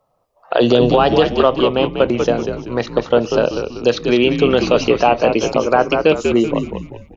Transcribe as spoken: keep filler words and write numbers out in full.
El llenguatge és pròpiament parisenc, més que francès, descrivint una societat aristocràtica frívola.